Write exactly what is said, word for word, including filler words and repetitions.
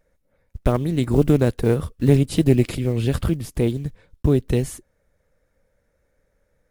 Parmi les gros donateurs, l'héritier de l'écrivain Gertrude Stein, poétesse